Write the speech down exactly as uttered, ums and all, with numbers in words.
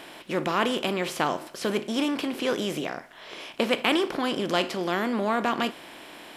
your body, and yourself so that eating can feel easier. If at any point you'd like to learn more about my